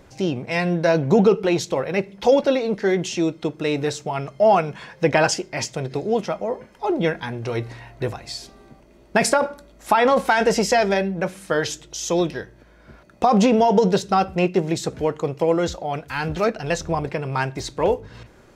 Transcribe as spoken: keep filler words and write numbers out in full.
Steam and the Google Play Store, and I totally encourage you to play this one on the Galaxy S twenty-two Ultra or on your Android device. Next up, Final Fantasy seven, The First Soldier. P U B G Mobile does not natively support controllers on Android unless gumamit ka ng Mantis Pro.